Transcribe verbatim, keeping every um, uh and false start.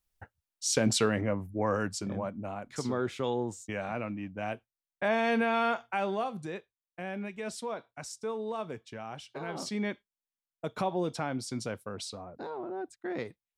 censoring of words and, and whatnot. Commercials. So, yeah, I don't need that. And uh, I loved it. And guess what? I still love it, Josh. And oh. I've seen it a couple of times since I first saw it. Oh, well, that's great.